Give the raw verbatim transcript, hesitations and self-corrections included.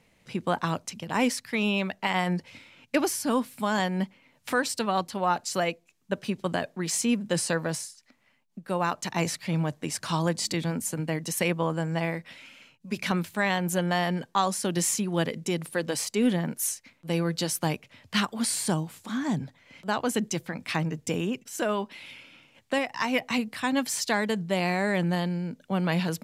people out to get ice cream. And it was so fun, first of all, to watch like the people that received the service go out to ice cream with these college students, and they're disabled and they're become friends. And then also to see what it did for the students. They were just like, that was so fun. That was a different kind of date. So there, I, I kind of started there. And then when my husband